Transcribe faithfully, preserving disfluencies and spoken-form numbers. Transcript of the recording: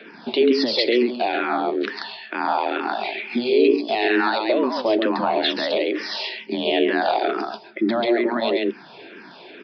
Dean sixty, um, uh, he and I both went to Ohio State, and uh, during, during